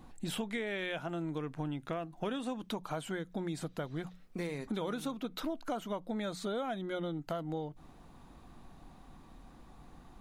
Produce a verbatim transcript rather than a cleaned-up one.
이 소개하는 걸 보니까 어려서부터 가수의 꿈이 있었다고요? 네. 근데 어려서부터 트롯 가수가 꿈이었어요? 아니면은 다 뭐